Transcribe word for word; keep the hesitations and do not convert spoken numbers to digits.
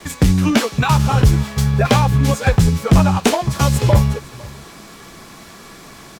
ist grün und nachhaltig. Der Hafen muss öffnen für alle Atomtransporte.